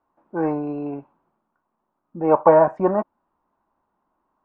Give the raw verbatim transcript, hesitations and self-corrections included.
de, de operaciones